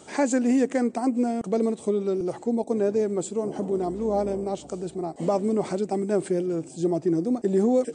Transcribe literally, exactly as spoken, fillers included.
حاجه اللي هي كانت عندنا قبل ما ندخل الحكومه، قلنا هذا مشروع نحبوا نعملوه على ما نعرفش قداش من عام، بعض منه حاجات عملناها في الجمعتين هذوما اللي هو